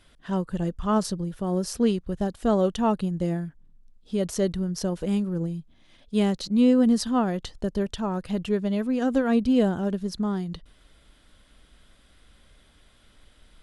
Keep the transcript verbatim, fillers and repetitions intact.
How could I possibly fall asleep with that fellow talking there? He had said to himself angrily, yet knew in his heart that their talk had driven every other idea out of his mind.